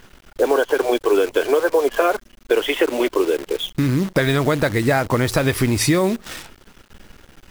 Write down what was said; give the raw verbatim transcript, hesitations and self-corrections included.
hemos de ser muy prudentes. No demonizar, pero sí ser muy prudentes. Uh-huh. Teniendo en cuenta que ya con esta definición